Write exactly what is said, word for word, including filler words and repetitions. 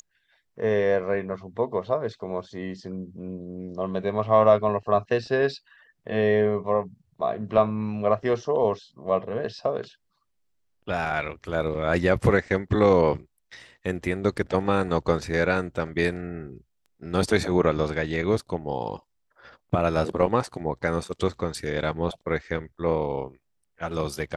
eh, reírnos un poco, ¿sabes? Como si, si, mm, nos metemos ahora con los franceses eh, por- en plan gracioso o, s- o al revés, ¿sabes? Claro, claro. Allá, por ejemplo, entiendo que toman o consideran también, no estoy seguro, a los gallegos como para las bromas, como acá nosotros consideramos, por ejemplo, a los de